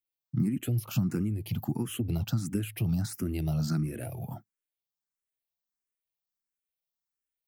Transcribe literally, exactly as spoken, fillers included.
Nie licząc krzątaniny kilku osób, na czas deszczu miasto niemal zamierało.